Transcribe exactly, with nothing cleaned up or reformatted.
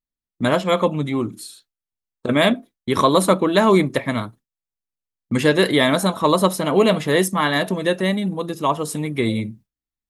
ملهاش علاقه بموديولز. تمام، يخلصها كلها ويمتحنها. مش هت... يعني مثلا خلصها في سنه اولى، مش هيسمع عن اناتومي ده تاني لمده العشر سنين الجايين.